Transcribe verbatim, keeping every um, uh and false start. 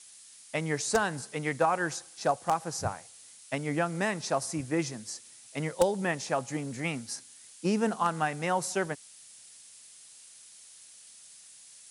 And your sons and your daughters shall prophesy, and your young men shall see visions, and your old men shall dream dreams. Even on my male servant